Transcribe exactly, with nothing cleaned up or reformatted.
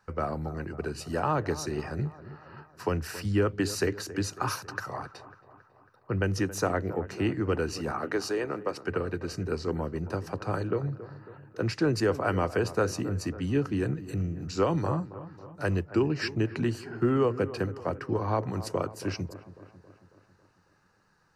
Erwärmungen über das Jahr gesehen von vier bis sechs bis acht Grad. Und wenn Sie jetzt sagen, okay, über das Jahr gesehen, und was bedeutet das in der Sommer-Winter-Verteilung, dann stellen Sie auf einmal fest, dass Sie in Sibirien im Sommer eine durchschnittlich höhere Temperatur haben, und zwar zwischen